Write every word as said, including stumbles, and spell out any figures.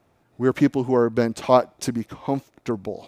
We are people who are been taught to be comfortable.